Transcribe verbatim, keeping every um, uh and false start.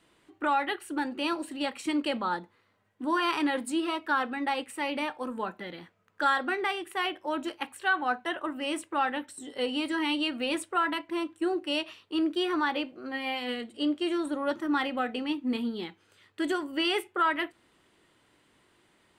Products बनते हैं उस रिएक्शन के बाद, वो है एनर्जी है, कार्बन डाइऑक्साइड है और वाटर है। कार्बन डाइऑक्साइड और जो एक्स्ट्रा वाटर और वेस्ट प्रोडक्ट्स ये जो हैं ये वेस्ट प्रोडक्ट हैं, क्योंकि इनकी हमारे इनकी जो ज़रूरत हमारी बॉडी में नहीं है। तो जो वेस्ट प्रोडक्ट